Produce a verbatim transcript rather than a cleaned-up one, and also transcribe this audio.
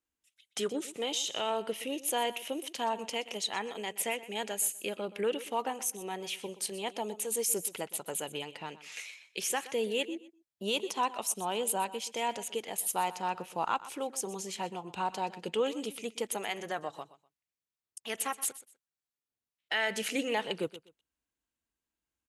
Die ruft mich äh, gefühlt seit fünf Tagen täglich an und erzählt mir, dass ihre blöde Vorgangsnummer nicht funktioniert, damit sie sich Sitzplätze reservieren kann. Ich sag der jeden, jeden Tag aufs Neue, sage ich der, das geht erst zwei Tage vor Abflug, so muss ich halt noch ein paar Tage gedulden. Die fliegt jetzt am Ende der Woche. Jetzt hat äh, die fliegen nach Ägypten.